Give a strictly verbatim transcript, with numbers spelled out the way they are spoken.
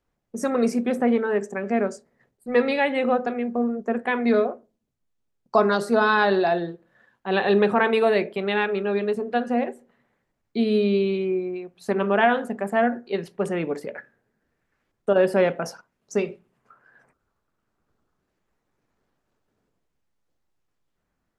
Ese municipio está lleno de extranjeros. Mi amiga llegó también por un intercambio, conoció al, al, al- al mejor amigo de quien era mi novio en ese entonces y se enamoraron, se casaron y después se divorciaron. Todo eso ya pasó. Sí.